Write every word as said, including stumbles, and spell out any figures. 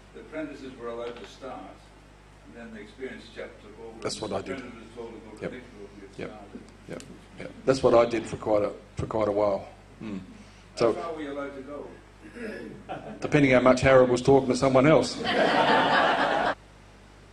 The apprentices were allowed to start, and then the experienced chap took over. That's what I did. The apprentices told to go to yep. Nick who had started. Yep. Yep. That's what I did for quite a for quite a while. Mm. So, how far were you allowed to go? Depending how much Harold was talking to someone else.